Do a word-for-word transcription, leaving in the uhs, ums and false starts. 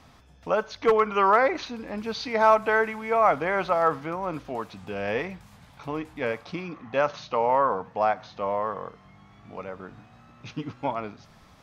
let's go into the race and, and just see how dirty we are. There's our villain for today. Uh, King Death Star or Black Star or whatever you want to